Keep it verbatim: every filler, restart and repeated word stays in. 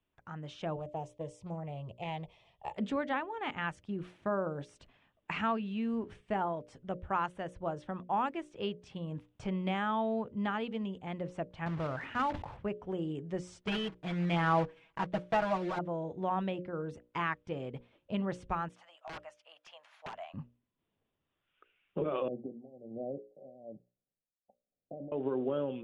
on the show with us this morning. And uh, George, I want to ask you first how you felt the process was from August eighteenth to now, not even the end of September, how quickly the state and now at the federal level lawmakers acted in response to the August eighteenth flooding. Well, good morning. I, uh, I'm overwhelmed